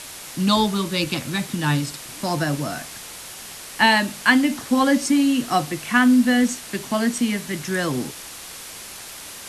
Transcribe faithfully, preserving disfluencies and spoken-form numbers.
nor will they get recognised for their work. Um, and the quality of the canvas, the quality of the drill.